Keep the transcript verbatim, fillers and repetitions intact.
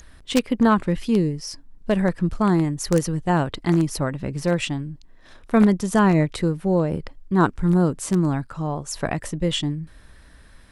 She could not refuse, but her compliance was without any sort of exertion, from a desire to avoid, not promote similar calls for exhibition.